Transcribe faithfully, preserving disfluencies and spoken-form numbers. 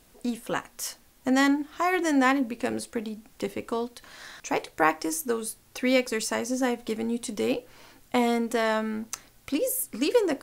E flat. And then higher than that, it becomes pretty difficult. Try to practice those three exercises I've given you today. And um, please leave in the